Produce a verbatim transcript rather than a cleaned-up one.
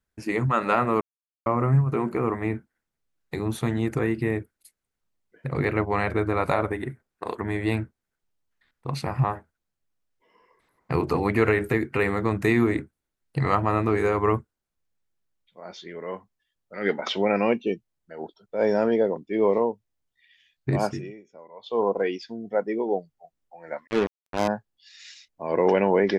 Me sigues mandando. Ahora mismo tengo que dormir. Tengo un sueñito ahí que tengo que reponer desde la tarde, que no dormí bien. Entonces, ajá. Me gustó mucho reírte, reírme contigo y que me vas mandando videos, bro. Así, bro. Bueno, que pasó buena noche. Me gusta esta dinámica contigo, bro. Sí, Ah, sí. sí, sabroso. Reíse un ratico con, con, con el amigo. Ah, ahora, bueno, güey, que